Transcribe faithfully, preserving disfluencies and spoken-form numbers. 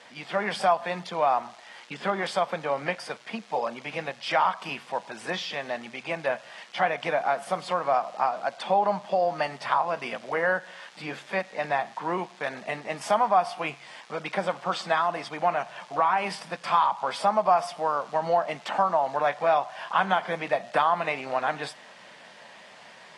You throw yourself into um, you throw yourself into a mix of people, and you begin to jockey for position, and you begin to try to get a, a, some sort of a, a, a totem pole mentality of where do you fit in that group. And, and, and some of us, we because of personalities, we want to rise to the top. Or some of us, we're, we're more internal, and we're like, well, I'm not going to be that dominating one. I'm just...